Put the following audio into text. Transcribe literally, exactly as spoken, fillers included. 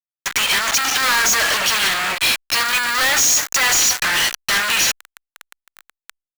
The Alta Plaza again, feeling less desperate than before.